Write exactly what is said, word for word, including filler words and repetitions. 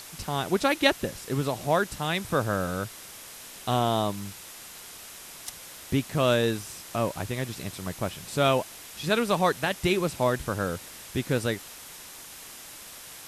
time, which I get this. It was a hard time for her um, because, oh, I think I just answered my question. So she said it was a hard, that date was hard for her because, like,